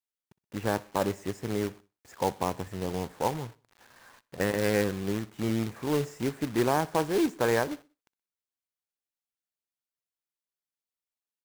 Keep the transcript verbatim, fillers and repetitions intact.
que já parecia ser meio psicopata assim de alguma forma, é, meio que influencia o filho dele a fazer isso, tá ligado?